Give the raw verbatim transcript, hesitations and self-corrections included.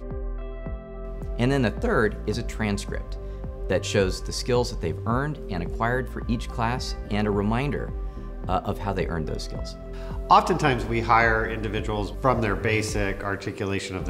And then the third is a transcript that shows the skills that they've earned and acquired for each class and a reminder uh, of how they earned those skills. Oftentimes we hire individuals from their basic articulation of the